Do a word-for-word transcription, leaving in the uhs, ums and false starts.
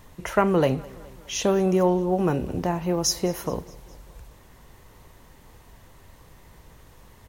trembling, showing the old woman that he was fearful.